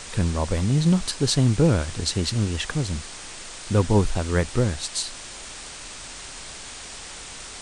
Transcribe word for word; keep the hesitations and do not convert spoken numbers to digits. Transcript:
American robin is not the same bird as his English cousin, though both have red breasts.